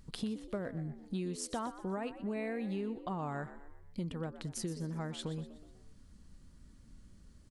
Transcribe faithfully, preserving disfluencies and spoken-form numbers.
Keith Burton, you stop right where you are, interrupted Susan harshly.